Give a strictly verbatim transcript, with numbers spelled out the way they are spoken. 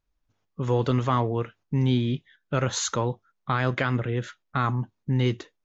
Fod yn fawr, ni, yr ysgol, ail ganrif, am, nid.